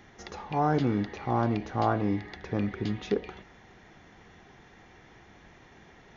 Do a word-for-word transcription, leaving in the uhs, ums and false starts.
tiny, tiny, tiny ten pin chip.